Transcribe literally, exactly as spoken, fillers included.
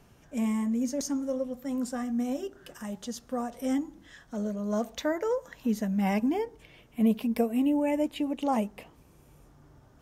And these are some of the little things I make. I just brought in a little love turtle. He's a magnet, and he can go anywhere that you would like.